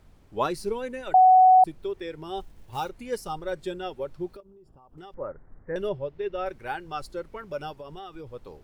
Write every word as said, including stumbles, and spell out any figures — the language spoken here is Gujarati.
વાઇસરોયને અઢારસો સિત્તોતેરમાં ભારતીય સામ્રાજ્યના વટહુકમની સ્થાપના પર તેનો હોદ્દેદાર ગ્રાન્ડ માસ્ટર પણ બનાવવામાં આવ્યો હતો.